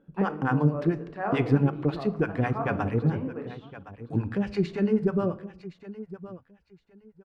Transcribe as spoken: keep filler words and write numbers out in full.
महामंत्रित एक जना प्रसिद्ध गायक के बारे में उनका शिष्य ने जब